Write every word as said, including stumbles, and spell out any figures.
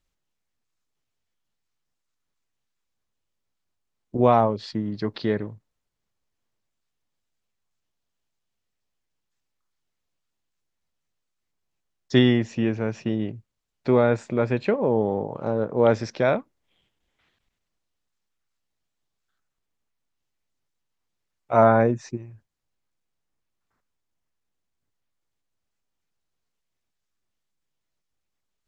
Wow, sí, yo quiero. Sí, sí, es así. ¿Tú has, lo has hecho o, ha- o has esquiado? Ay, sí.